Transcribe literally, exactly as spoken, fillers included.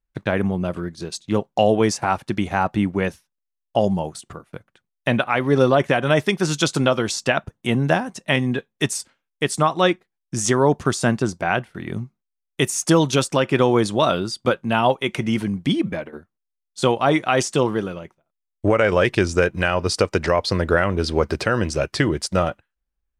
perfect item will never exist. You'll always have to be happy with almost perfect. And I really like that. And I think this is just another step in that. And it's it's not like zero percent is bad for you. It's still just like it always was, but now it could even be better. So I, I still really like that. What I like is that now the stuff that drops on the ground is what determines that too. It's not